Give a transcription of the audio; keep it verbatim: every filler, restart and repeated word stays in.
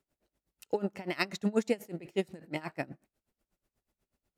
Und keine Angst, du musst jetzt den Begriff nicht merken.